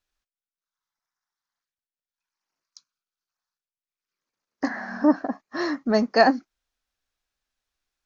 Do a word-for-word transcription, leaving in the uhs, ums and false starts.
Me encanta.